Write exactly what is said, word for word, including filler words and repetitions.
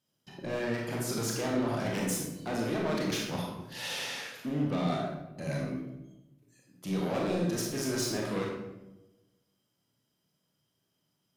Äh, kannst du das gerne noch ergänzen? Also wir haben heute gesprochen über ähm, die Rolle des Business Network